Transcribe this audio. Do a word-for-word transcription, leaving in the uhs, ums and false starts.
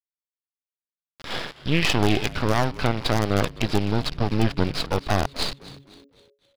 Usually a chorale cantata is in multiple movements or parts.